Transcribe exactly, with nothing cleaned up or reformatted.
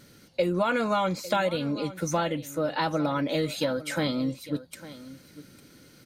A runaround siding is provided for Avalon Airshow trains with